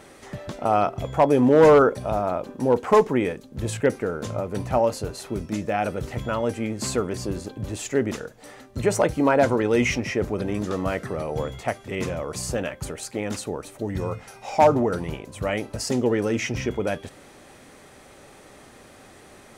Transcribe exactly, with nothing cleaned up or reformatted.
Uh, probably a more, uh, more appropriate descriptor of Intelisys would be that of a technology services distributor. Just like you might have a relationship with an Ingram Micro or a Tech Data or Synnex or ScanSource for your hardware needs, right? A single relationship with that